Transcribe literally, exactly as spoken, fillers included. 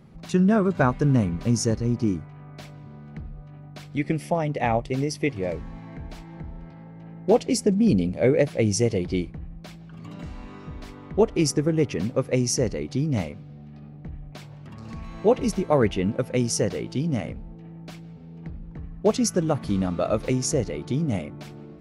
To know about the name A Z A D, you can find out in this video. What is the meaning of A Z A D? What is the religion of A Z A D name? What is the origin of A Z A D name? What is the lucky number of A Z A D name?